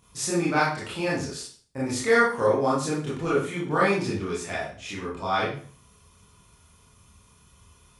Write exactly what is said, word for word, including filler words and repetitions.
send me back to Kansas, and the Scarecrow wants him to put a few brains into his head," she replied.